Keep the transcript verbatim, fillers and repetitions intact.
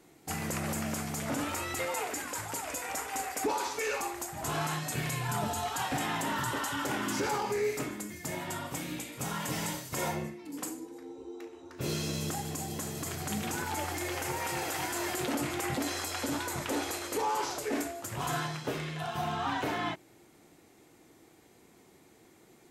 Watch me up. Watch me up. Tell me. Tell me Watch me. Watch me.